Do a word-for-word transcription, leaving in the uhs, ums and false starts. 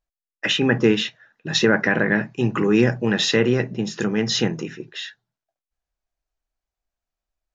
Així mateix, la seva càrrega incloïa una sèrie d'instruments científics.